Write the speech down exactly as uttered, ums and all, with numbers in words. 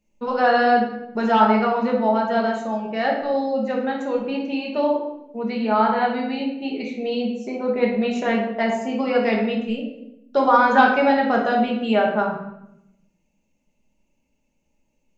वगैरह बजाने का मुझे बहुत ज्यादा शौक है। तो जब मैं छोटी थी तो मुझे याद है अभी भी कि इशमीत सिंह एकेडमी, शायद ऐसी कोई एकेडमी थी, तो वहां जाके मैंने पता भी किया था।